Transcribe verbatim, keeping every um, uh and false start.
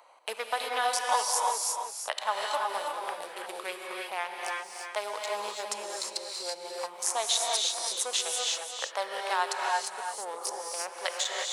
Everybody knows also that however poignant may be the grief of parents, they ought to never attempt to interfere in their conversations with the physician that they regard as the cause of their affliction.